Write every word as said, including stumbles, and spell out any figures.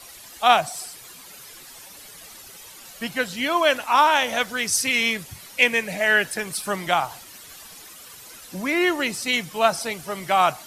us. Because you and I have received an inheritance from God. We receive blessing from God.